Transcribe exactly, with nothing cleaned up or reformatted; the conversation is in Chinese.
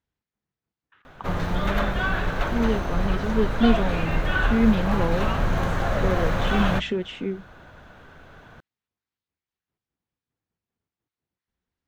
哦，物业管理就是那种居民楼或者居民社区。